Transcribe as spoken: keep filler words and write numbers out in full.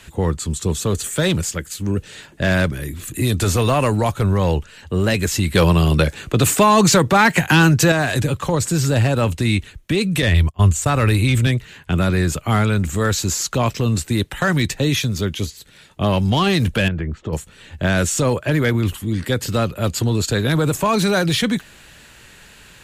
record some stuff. So it's famous. Like it's, um, there's a lot of rock and roll legacy going on there. But the Fogs are back, and uh, of course this is ahead of the big game on Saturday evening, and that is Ireland versus Scotland. The permutations are just oh, mind-bending stuff. Uh, so anyway, we'll we'll get to that at some other stage. Anyway, the Fogs are there. They should be